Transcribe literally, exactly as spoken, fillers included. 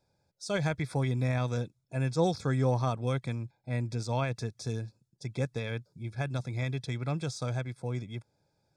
So happy for you now that, and it's all through your hard work and, and desire to, to, to get there. You've had nothing handed to you, but I'm just so happy for you that you've